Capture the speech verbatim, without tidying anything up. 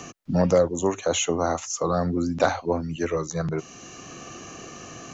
مادر بزرگ هشتاد و هفت ساله هم روزی ده بار میگه راضیم بره.